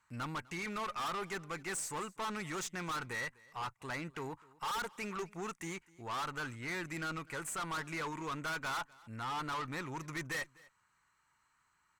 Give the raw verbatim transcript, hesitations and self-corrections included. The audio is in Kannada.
ನಮ್ಮ ಟೀಮ್ನವ್ರ ಆರೋಗ್ಯದ ಬಗ್ಗೆ ಸ್ವಲ್ಪನೂ ಯೋಚನೆ ಮಾಡದೆ ಆ ಕ್ಲೈಂಟು ಆರ್ ತಿಂಗಳು ಪೂರ್ತಿ ವಾರದಲ್ಲಿ ಏಳ್ ದಿನಾನು ಕೆಲ್ಸ ಮಾಡ್ಲಿ ಅವ್ರು ಅಂದಾಗ ನಾನ್ ಅವಳ ಮೇಲೆ ಉರ್ದು ಬಿದ್ದೆ.